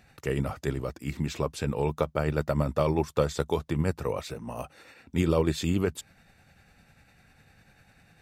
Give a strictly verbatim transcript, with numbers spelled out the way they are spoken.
keinahtelivat ihmislapsen olkapäillä tämän tallustaessa kohti metroasemaa. Niillä oli siivet